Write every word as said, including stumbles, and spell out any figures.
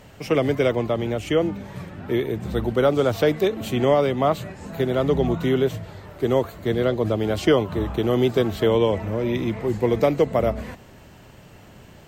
No solamente la contaminación, eh, recuperando el aceite, sino además generando combustibles que no generan contaminación, que, que no emiten C O dos, ¿no? Y, y, y por lo tanto para...